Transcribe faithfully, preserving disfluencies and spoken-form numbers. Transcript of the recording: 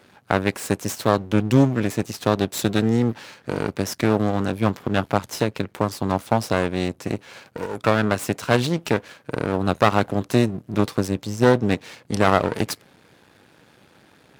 avec cette histoire de double et cette histoire de pseudonyme, heu, parce qu'on on a vu en première partie à quel point son enfance avait été, heu, quand même assez tragique. Heu, on n'a pas raconté d'autres épisodes, mais il a ex